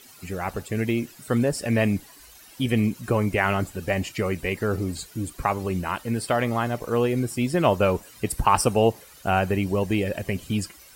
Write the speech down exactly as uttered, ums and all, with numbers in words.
is your opportunity from this. And then even going down onto the bench, Joey Baker, who's who's probably not in the starting lineup early in the season, although it's possible uh, that he will be. I think he's